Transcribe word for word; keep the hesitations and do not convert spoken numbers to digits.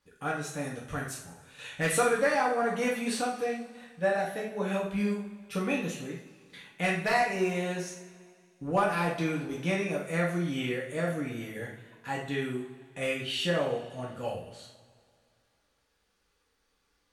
Understand the principle. And so today I want to give you something that I think will help you tremendously. And that is what I do at the beginning of every year. Every year I do a show on goals.